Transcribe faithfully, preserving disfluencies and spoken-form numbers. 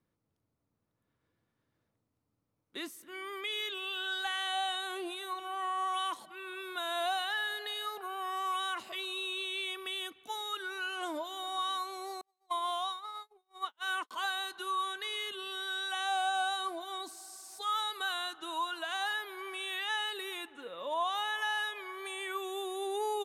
بسم الله الرحمن الرحيم قل هو الله أحد الله الصمد لم يلد ولم يولد